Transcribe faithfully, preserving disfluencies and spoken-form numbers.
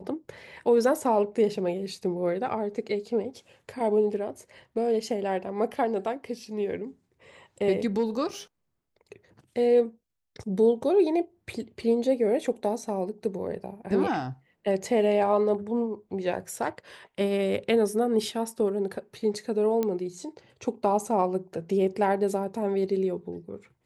O yüzden sağlıklı yaşama geçtim bu arada. Artık ekmek, karbonhidrat, böyle şeylerden, makarnadan kaçınıyorum. Ee, Peki bulgur? e, bulgur yine pil- pirince göre çok daha sağlıklı bu arada. Değil Hani mi? e, tereyağını bulmayacaksak e, en azından nişasta oranı ka- pirinç kadar olmadığı için çok daha sağlıklı. Diyetlerde zaten veriliyor bulgur.